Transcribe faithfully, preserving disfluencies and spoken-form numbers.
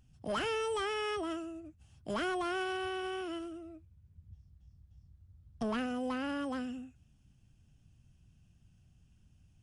La la la, la la, la la la.